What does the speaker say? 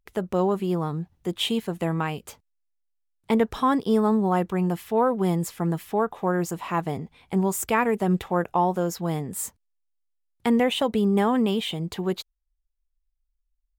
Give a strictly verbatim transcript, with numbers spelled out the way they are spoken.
the bow of Elam, the chief of their might. And upon Elam will I bring the four winds from the four quarters of heaven, and will scatter them toward all those winds. And there shall be no nation to which